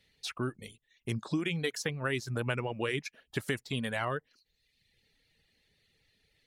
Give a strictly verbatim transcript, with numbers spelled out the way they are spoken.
scrutiny, including Nixon raising the minimum wage to fifteen an hour.